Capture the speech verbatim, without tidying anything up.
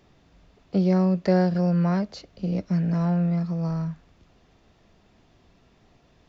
я ударил мать и она умерла